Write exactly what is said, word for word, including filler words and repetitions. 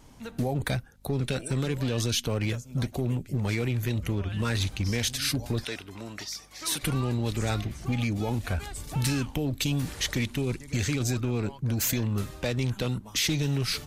Wonka conta a maravilhosa história de como o maior inventor, mágico e mestre chocolateiro do mundo se tornou no adorado Willy Wonka. De Paul King, escritor e realizador do filme Paddington, chega-nos